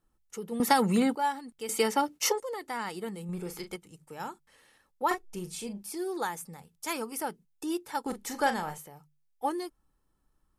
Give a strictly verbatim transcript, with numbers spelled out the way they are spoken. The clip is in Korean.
조동사 will과 함께 쓰여서 충분하다 이런 의미로 쓸 때도 있고요. What did you do last night? 자, 여기서 did 하고 do가 나왔어요. 어느